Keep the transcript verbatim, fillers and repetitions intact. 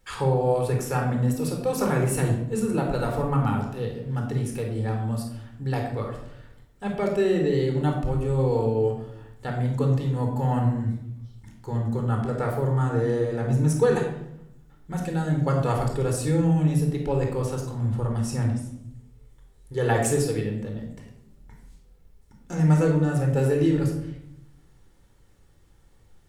Juegos, exámenes, o sea, todo se realiza ahí. Esa es la plataforma ma- eh, matriz que digamos Blackboard. Aparte de un apoyo también continuo con, con, con la plataforma de la misma escuela. Más que nada en cuanto a facturación y ese tipo de cosas como informaciones. Y el acceso, evidentemente. Además de algunas ventas de libros.